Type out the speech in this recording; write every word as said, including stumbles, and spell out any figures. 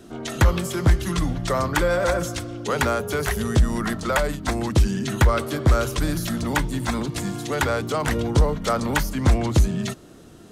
Let me say make you look harmless. When I text you, you reply emoji. You vacate my space, you no give notice. When I jam on rock, I no see Moses.